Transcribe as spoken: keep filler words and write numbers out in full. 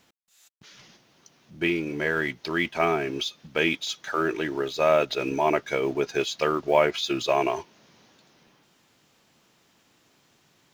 Being married three times, Bates currently resides in Monaco with his third wife, Susanna.